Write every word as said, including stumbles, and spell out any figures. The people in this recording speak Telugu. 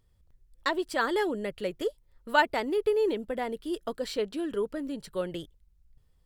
అవి చాలా ఉన్నట్లయితే, వాటన్నిటినీ నింపడానికి ఒక షెడ్యూల్ రూపొందించుకోండి.